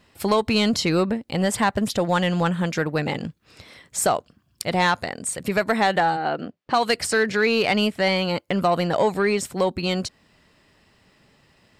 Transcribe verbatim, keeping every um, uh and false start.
fallopian tube, and this happens to one in one hundred women. So it happens. If you've ever had um, pelvic surgery, anything involving the ovaries, fallopian